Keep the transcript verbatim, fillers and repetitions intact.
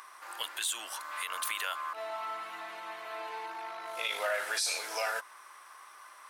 und Besuch hin und wieder. Anywhere I've recently learned